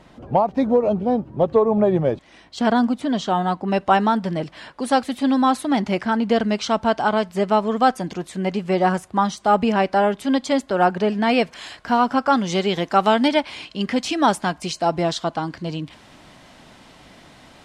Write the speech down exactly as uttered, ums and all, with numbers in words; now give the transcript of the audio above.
Մարդիկ որ ընկնեն մտորումների մեջ։ Ժառանգությունը շարունակում է պայման դնել։ Կուսակցությունում ասում են, թե քանի դեռ մեկ շաբաթ առաջ ձևավորված ընտրությունների վերահսկման շտաբի հայտարարությունը չեն ստորագրել նաև քաղաքական ուժերի ղեկավարները, ինքը չի մասնակցի շտաբի աշխատանքներին։